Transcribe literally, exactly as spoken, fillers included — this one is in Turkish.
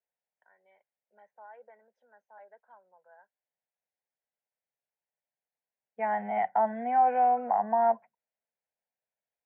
Yani mesai benim için mesaide kalmalı. Yani anlıyorum ama